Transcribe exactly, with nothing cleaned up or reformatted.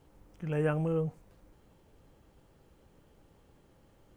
กินอะไรยังมึง